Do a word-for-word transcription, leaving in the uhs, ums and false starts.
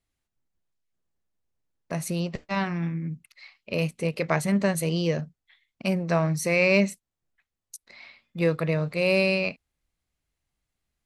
así tan, este, que pasen tan seguido. Entonces, yo creo que